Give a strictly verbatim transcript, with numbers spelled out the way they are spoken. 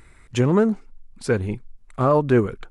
"Gentlemen," said he, "I'll do it.